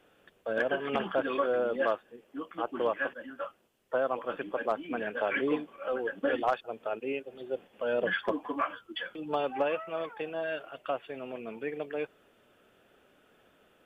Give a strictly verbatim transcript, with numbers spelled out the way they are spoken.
الطيران ما نلقاش بلاصتي عاد الوسط. الطيران راسي تطلع ثمانية نتاع الليل او العشرة نتاع الليل ومازال الطياره تشتغل. ما بلايصنا لقينا قاصين امورنا مضيقنا بلايص